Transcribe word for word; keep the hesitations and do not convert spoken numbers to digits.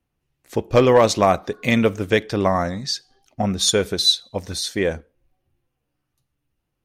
For polarized light, the end of the vector lies on the surface of the sphere.